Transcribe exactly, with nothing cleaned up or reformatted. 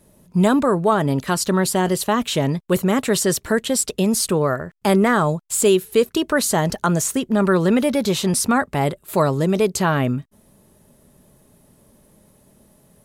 Number one in customer satisfaction with mattresses purchased in-store. And now, save fifty percent on the Sleep Number Limited Edition Smart Bed for a limited time.